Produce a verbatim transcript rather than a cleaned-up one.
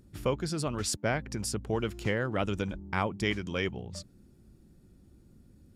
focuses on respect and supportive care rather than outdated labels.